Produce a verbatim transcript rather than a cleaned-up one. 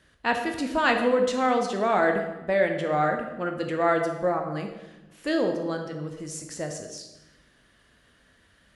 At fifty-five, Lord Charles Gerard, Baron Gerard, one of the Gerards of Bromley, filled London with his successes.